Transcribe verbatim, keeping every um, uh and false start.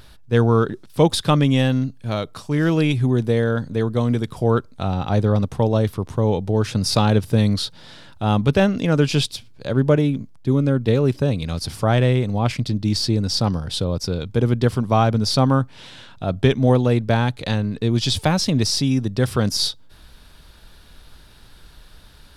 There were folks coming in uh, clearly who were there. They were going to the court uh, either on the pro-life or pro-abortion side of things. Um, but then, you know, there's just everybody doing their daily thing. You know, it's a Friday in Washington, D C in the summer. So it's a bit of a different vibe in the summer, a bit more laid back. And it was just fascinating to see the difference